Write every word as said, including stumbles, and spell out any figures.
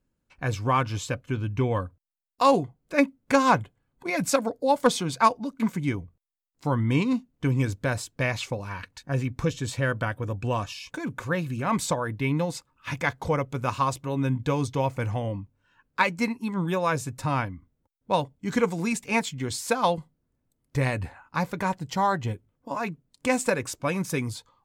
As Roger stepped through the door. "Oh, thank God! We had several officers out looking for you." "For me?" Doing his best bashful act, as he pushed his hair back with a blush. "Good gravy, I'm sorry, Daniels. I got caught up at the hospital and then dozed off at home. I didn't even realize the time." "Well, you could have at least answered your cell." "Dead. I forgot to charge it." "Well, I guess that explains things.